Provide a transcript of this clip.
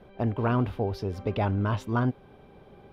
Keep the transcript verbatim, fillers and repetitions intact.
and ground forces began mass land